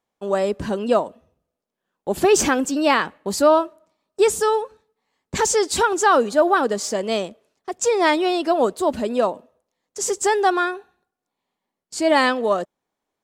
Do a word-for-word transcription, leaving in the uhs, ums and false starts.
为朋友。我非常惊讶，我说耶稣他是创造宇宙万有的神耶，他竟然愿意跟我做朋友，这是真的吗？虽然我